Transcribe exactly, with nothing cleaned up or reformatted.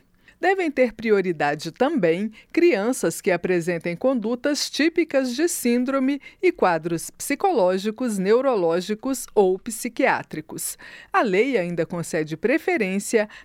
Devem ter prioridade também crianças que apresentem condutas típicas de síndrome e quadros psicológicos, neurológicos ou psiquiátricos. A lei ainda concede preferência